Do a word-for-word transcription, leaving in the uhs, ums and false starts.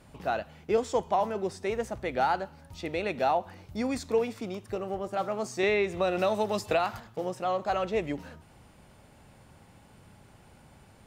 Cara, eu sou Palma, eu gostei dessa pegada, achei bem legal. E o Scroll Infinito que eu não vou mostrar pra vocês, mano, não vou mostrar, vou mostrar lá no canal de review.